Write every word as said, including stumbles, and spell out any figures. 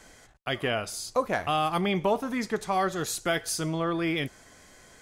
I guess. Okay. Uh, I mean, both of these guitars are spec'd similarly, and